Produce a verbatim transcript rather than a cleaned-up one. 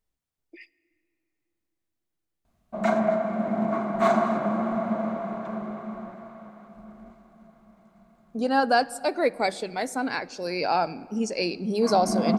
You know, that's a great question. My son actually, um, he's eight and he was also in